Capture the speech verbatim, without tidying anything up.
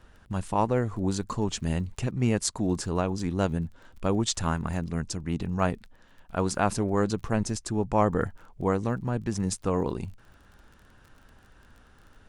My father, who was a coachman, kept me at school till I was eleven, by which time I had learnt to read and write. I was afterwards apprenticed to a barber, where I learnt my business thoroughly.